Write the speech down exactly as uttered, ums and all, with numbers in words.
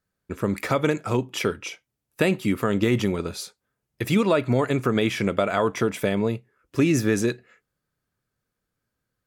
from Covenant Hope Church. Thank you for engaging with us. If you would like more information about our church family, please visit